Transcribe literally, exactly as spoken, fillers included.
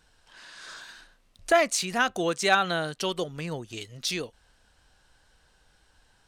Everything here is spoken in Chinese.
在其他国家呢，周董没有研究。